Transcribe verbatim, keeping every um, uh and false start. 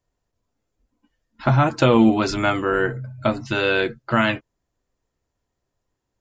Hahato was a member of the grindcore scene.